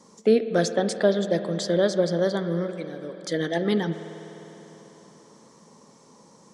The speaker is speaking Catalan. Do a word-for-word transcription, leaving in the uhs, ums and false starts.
Té bastants casos de consoles basades en un ordinador, generalment amb